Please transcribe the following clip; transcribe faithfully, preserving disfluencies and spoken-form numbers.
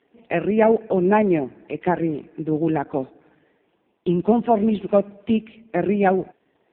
herri hau onaino ekarri dugulako. Inkonformismotik herri hau